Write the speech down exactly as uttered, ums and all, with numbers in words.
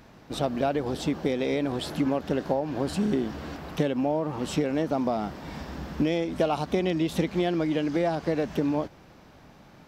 Responsabilidade hosi P L N, hosi Timor Telecom, hosi Telemor, hosi ne tambah. Ne italah hati ne listrik ni an bagi dan beah ke Timor.